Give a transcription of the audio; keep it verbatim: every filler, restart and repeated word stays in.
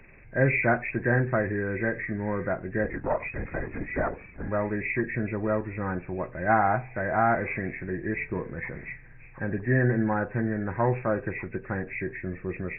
As such, the game failure is actually more about the gadget box than phase itself, and while these sections are well designed for what they are, they are essentially escort missions. And again, in my opinion, the whole focus of the Clank sections was mis